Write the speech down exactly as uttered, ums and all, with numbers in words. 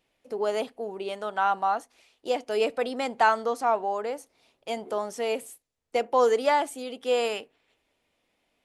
estuve descubriendo nada más y estoy experimentando sabores. Entonces, te podría decir que